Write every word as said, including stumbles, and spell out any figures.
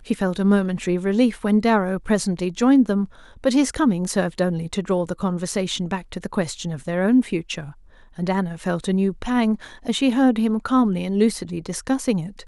He felt a momentary relief when Darrow presently joined them, but his coming served only to draw the conversation back to the question of their own future, and Anna felt a new pang as she heard him calmly and lucidly discussing it.